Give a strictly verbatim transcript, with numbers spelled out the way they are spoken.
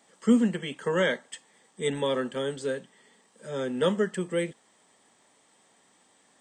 proven to be correct in modern times, that uh, number two great